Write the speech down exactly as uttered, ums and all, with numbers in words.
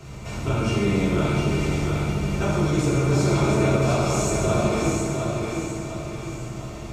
Dal punto di vista professionale